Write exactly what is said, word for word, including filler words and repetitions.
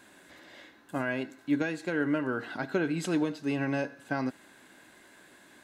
Alright, you guys gotta remember, I could have easily went to the internet, found the